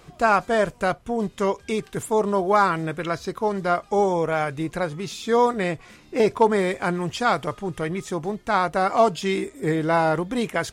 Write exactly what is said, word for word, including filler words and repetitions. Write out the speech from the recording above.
Aperta punto it Forno One per la seconda ora di trasmissione e come annunciato appunto a inizio puntata oggi eh, la rubrica